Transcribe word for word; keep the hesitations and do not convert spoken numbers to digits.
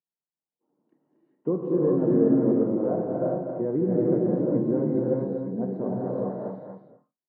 Tots eren adeptes a la veritat que havien estat sospitjats i assassinats a la casa.